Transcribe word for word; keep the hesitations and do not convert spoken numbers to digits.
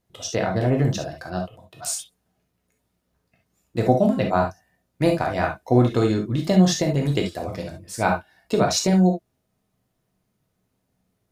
として挙げられるんじゃないかなと思っています。で、ここまではメーカーや小売という売り手の視点で見てきたわけなんですが、では視点を